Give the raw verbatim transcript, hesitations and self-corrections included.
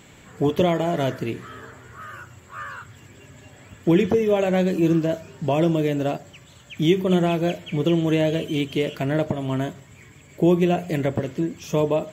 உத்திராட ராத்திரி. ஒளிப்பதிவாளராக இருந்த பாலு மகேந்திரா இயக்குநராக முதல் முறையாக இயக்கிய கன்னட படமான கோகிலா என்ற படத்தில் ஷோபா